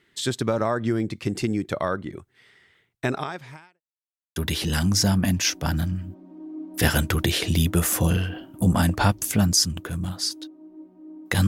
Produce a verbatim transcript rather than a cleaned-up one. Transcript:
It's just about arguing to continue to argue. And I've had Du dich langsam entspannen, während du dich liebevoll um ein paar Pflanzen kümmerst.